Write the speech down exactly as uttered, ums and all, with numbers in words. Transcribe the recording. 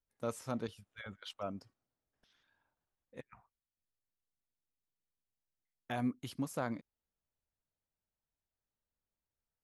Das fand ich sehr, sehr spannend. Ja. Ähm, ich muss sagen,